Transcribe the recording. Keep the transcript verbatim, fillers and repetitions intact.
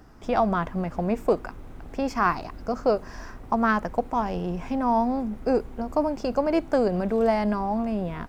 ที่เอามาทำไมเขาไม่ฝึกอ่ะพี่ชายอ่ะก็คือเอามาแต่ก็ปล่อยให้น้องอึแล้วก็บางทีก็ไม่ได้ตื่นมาดูแลน้องอะไรอย่างเงี้ย